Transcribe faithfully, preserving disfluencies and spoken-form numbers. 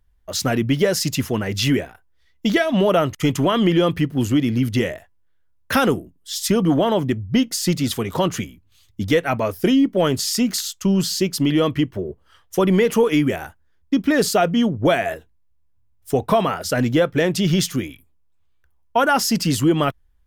na the biggest city for Nigeria. E get more than twenty-one million people wey dey live there. Kano still be one of the big cities for the country. E get about three point six two six million people for the metro area. The place sabi well for commerce and e get plenty history. Other cities wey matter